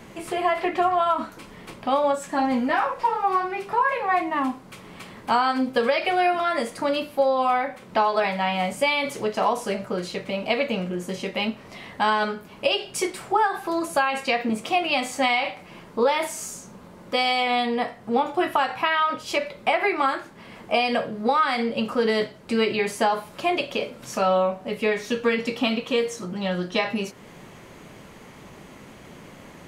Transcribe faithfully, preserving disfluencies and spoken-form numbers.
You say hi to Tomo. Tomo's coming. No, Tomo, I'm recording right now. Um, the regular one is twenty-four ninety-nine, which also includes shipping. Everything includes the shipping. Um, eight to twelve full-size Japanese candy and snack, less than one point five pounds, shipped every month, and one included do-it-yourself candy kit. So if you're super into candy kits, you know, the Japanese